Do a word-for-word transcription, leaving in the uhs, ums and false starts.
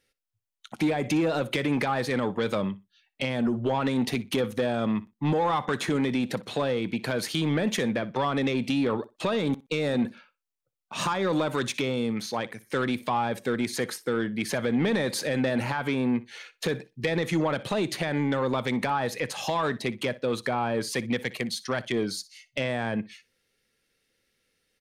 the idea of getting guys in a rhythm and wanting to give them more opportunity to play, because he mentioned that Bron and A D are playing in higher leverage games like thirty-five, thirty-six, thirty-seven minutes, and then having to, then if you want to play ten or eleven guys, it's hard to get those guys significant stretches and